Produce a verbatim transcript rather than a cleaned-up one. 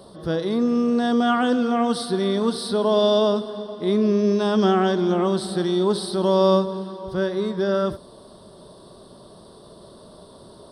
فإن مع العسر يسرا إن مع العسر يسرا فإذا